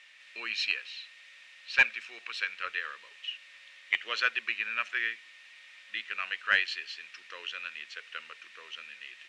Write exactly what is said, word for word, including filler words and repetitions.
O E C S, seventy-four percent or thereabouts. It was at the beginning of the, the economic crisis in two thousand eight, September two thousand eight.